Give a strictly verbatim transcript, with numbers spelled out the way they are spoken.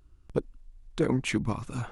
But don't you bother.